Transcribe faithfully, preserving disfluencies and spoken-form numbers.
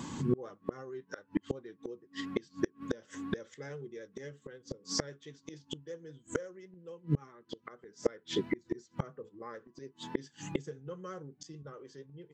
who are married and before they go, it's, they're, they're flying with their dear friends and side chicks. It's, to them, it's very normal to have a side chick. It's, it's part of life. It's a, it's, it's a normal routine now. It's a new